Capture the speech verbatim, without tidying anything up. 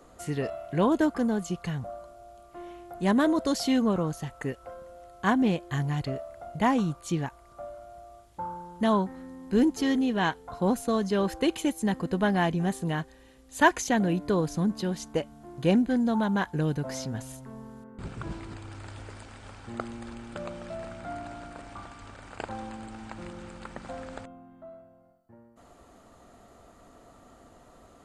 する朗読の時間。山本周五郎作「雨上がる」だいいちわ。なお文中には放送上不適切な言葉がありますが、作者の意図を尊重して原文のまま朗読します。